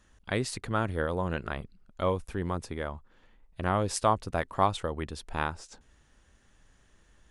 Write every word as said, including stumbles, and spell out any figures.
I used to come out here alone at night, oh, three months ago, and I always stopped at that crossroad we just passed.